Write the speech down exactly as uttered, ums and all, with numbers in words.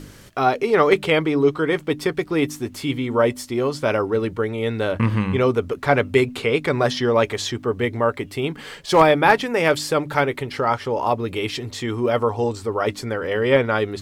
Uh, you know, it can be lucrative, but typically it's the T V rights deals that are really bringing in the, mm-hmm. you know, the b- kind of big cake, unless you're like a super big market team. So I imagine they have some kind of contractual obligation to whoever holds the rights in their area, and I'm